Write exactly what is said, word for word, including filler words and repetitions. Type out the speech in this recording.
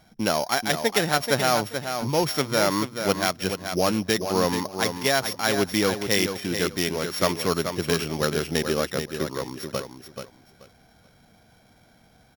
No, I, no, I think it has, think to, have, it has to have, most of them, of them would have just would have one big one room. room. I guess I, guess I would be okay, would be okay to there being like some sort of division where there's maybe like a two rooms, but... but